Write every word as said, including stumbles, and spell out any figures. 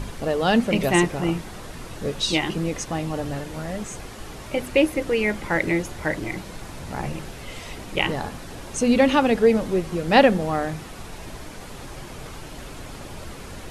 that I learned from exactly. Jessica, which, yeah. can you explain what a metamor is? It's basically your partner's partner. Right. Yeah. Yeah. So you don't have an agreement with your metamor,